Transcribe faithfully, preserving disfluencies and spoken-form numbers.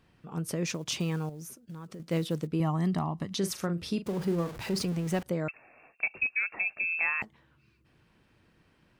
on social channels, not that those are the be all end all, but just from people who are posting things up there.